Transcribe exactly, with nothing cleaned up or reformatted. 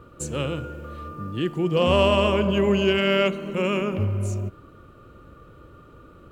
Никуда не уехать.